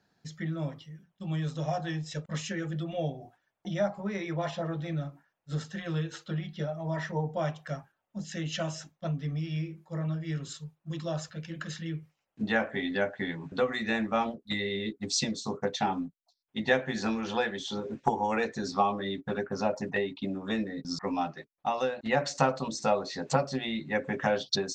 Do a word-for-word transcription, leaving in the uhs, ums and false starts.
спільноті. Думаю, здогадуються, про що я веду мову. Як ви і ваша родина зустріли століття вашого батька у цей час пандемії коронавірусу? Будь ласка, кілька слів. Дякую, дякую. Добрий день вам і, і всім слухачам. І дякую за можливість поговорити з вами і переказати деякі новини з громади. Але як з татом сталося? Татові, як ви кажете,